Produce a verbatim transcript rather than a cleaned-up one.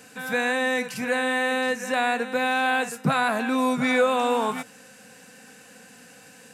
فکر ضربه از پهلو بیفت.